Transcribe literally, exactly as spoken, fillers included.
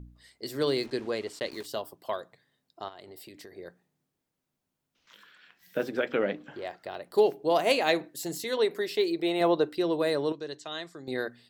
is really a good way to set yourself apart uh, in the future here. That's exactly right. Yeah, got it. Cool. Well, hey, I sincerely appreciate you being able to peel away a little bit of time from your